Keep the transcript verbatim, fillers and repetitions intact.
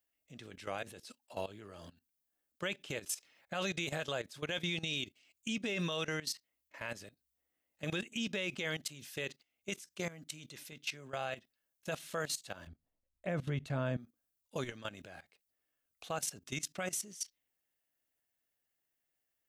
into a drive that's all your own. Brake kits, L E D headlights, whatever you need, eBay Motors has it. And with eBay Guaranteed Fit, it's guaranteed to fit your ride the first time, every time, or your money back. Plus, at these prices,